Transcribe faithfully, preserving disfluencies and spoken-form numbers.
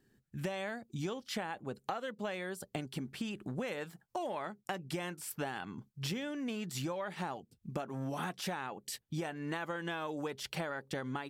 There, you'll chat with other players and compete with or against them. June needs your help, but watch out. You never know which character might